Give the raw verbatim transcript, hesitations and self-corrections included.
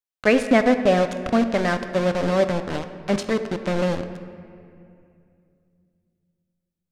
Grace never failed to point them out to the little northern girl, and to repeat their names.